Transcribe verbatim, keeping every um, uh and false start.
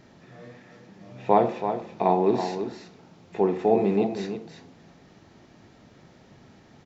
five hours forty-four minutes